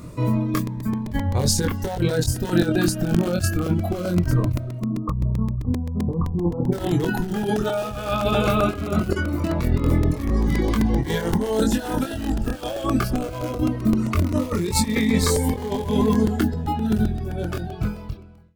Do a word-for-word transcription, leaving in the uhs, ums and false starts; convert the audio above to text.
aceptar la historia de este nuestro encuentro. Una locura, mi amor, ya ven pronto, no resisto.